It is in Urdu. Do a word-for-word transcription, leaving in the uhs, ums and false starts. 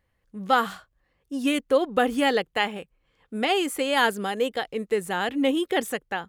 واہ! یہ تو بڑھیا لگتا ہے۔ میں اسے آزمانے کا انتظار نہیں کر سکتا۔